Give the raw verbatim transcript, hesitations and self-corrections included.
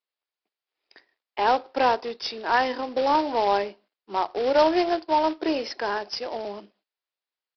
Elk praat út syn eigen belang wei, mar oeral hinget wol in pryskaartsje oan.